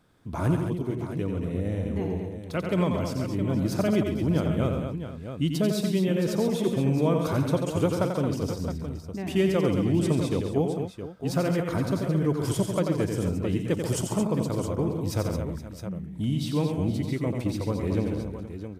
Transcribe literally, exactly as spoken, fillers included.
많이 보도를 했기 때문에 네. 뭐 짧게만 말씀드리면 이 사람이 누구냐면 이천십이 년에 서울시 공무원 간첩 조작 사건이 있었습니다. 네. 피해자가 유우성 씨였고 이 사람이 간첩 혐의로 구속까지 됐었는데 이때 구속한 검사가 바로 이 사람입니다. 이시원 공직기관 비서관 내정자.